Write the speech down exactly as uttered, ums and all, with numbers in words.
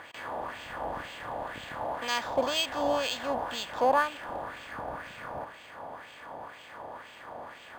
наследие юпитера